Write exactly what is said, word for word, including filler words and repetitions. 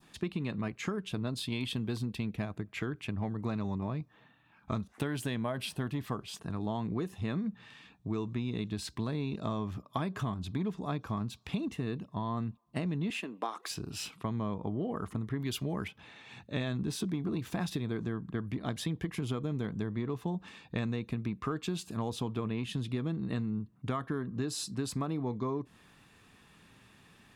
speaking at my church, Annunciation Byzantine Catholic Church in Homer Glen, Illinois, on Thursday, March thirty-first. And along with him will be a display of icons, beautiful icons, painted on ammunition boxes from a, a war, from the previous wars. And this would be really fascinating. They're, they're, they're, I've seen pictures of them. They're, they're beautiful, and they can be purchased and also donations given. And, Doctor, this, this money will go